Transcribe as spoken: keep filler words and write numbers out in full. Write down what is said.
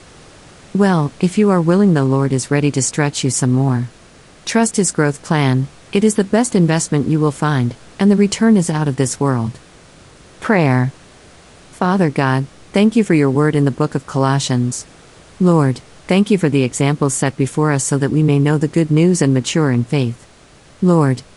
Well, if you are willing, the Lord is ready to stretch you some more. Trust His growth plan. It is the best investment you will find, and the return is out of this world. Prayer. Father God, thank you for your word in the book of Colossians. Lord, thank you for the examples set before us so that we may know the good news and mature in faith. Lord,